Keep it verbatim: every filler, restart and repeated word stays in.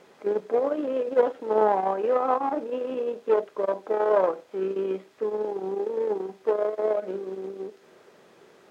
Ты поешь моя, дитятко, по чисту полю.